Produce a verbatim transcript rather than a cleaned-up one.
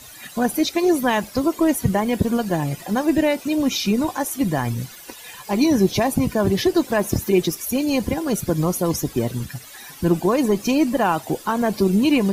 Ласточка не знает, кто какое свидание предлагает. Она выбирает не мужчину, а свидание. Один из участников решит украсть встречу с Ксенией прямо из-под носа у соперника. Другой затеет драку, а на турнире